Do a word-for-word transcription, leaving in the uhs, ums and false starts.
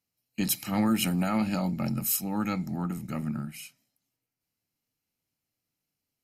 Its powers are now held by the Florida Board of Governors.